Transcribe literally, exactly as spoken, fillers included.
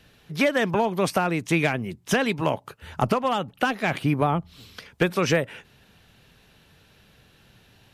Jeden blok dostali cigáni, celý blok. A to bola taká chyba, pretože